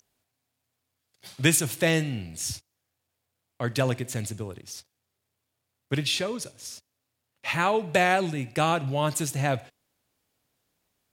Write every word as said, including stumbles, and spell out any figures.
This offends our delicate sensibilities. But it shows us how badly God wants us to have